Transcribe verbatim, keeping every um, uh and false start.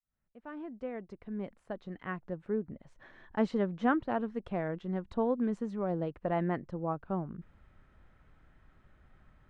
If I had dared to commit such an act of rudeness, I should have jumped out of the carriage and have told Missus Roylake that I meant to walk home.